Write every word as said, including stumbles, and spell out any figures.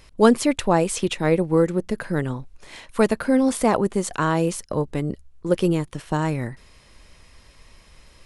Once or twice he tried a word with the colonel, for the colonel sat with his eyes open, looking at the fire.